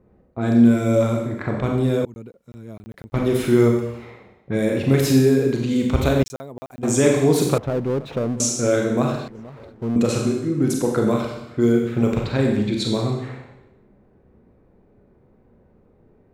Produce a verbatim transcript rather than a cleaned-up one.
eine Kampagne oder äh, ja, eine Kampagne für, äh, ich möchte die Partei nicht sagen, aber eine sehr große Partei Deutschlands äh, gemacht. Und das hat mir übelst Bock gemacht, für, für eine Partei ein Video zu machen.